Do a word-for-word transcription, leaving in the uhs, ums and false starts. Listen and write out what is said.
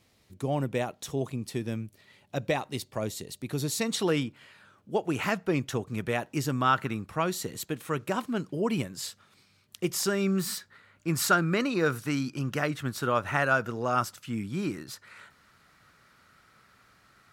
gone about talking to them about this process? Because essentially what we have been talking about is a marketing process, but for a government audience, it seems in so many of the engagements that I've had over the last few years,